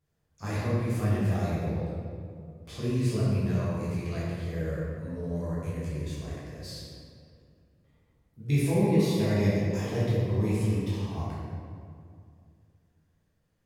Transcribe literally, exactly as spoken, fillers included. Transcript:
I hope you find it valuable. Please let me know if you'd like to hear more interviews like this. Before we get started, I'd like to briefly talk